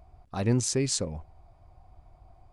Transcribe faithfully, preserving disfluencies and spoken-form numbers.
I didn't say so.